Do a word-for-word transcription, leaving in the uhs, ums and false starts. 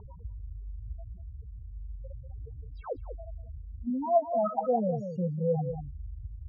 Не такое себе.